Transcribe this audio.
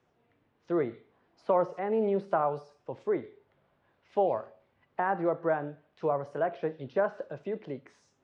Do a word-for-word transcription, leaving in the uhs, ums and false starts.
Three, source any new styles for free. Four, add your brand to our selection in just a few clicks.